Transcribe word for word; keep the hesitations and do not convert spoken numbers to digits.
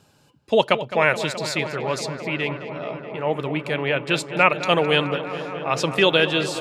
pull a couple plants just to see if there was some feeding. Uh, you know, over the weekend we had just not a ton of wind, but uh, some field edges.